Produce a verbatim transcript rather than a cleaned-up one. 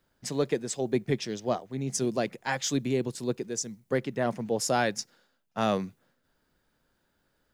to look at this whole big picture as well. We need to like actually be able to look at this and break it down from both sides. Um,